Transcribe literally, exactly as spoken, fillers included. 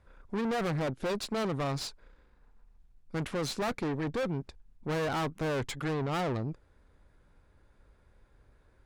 We never had fits, none of us. And 'twas lucky we didn't, way out there to Green Island.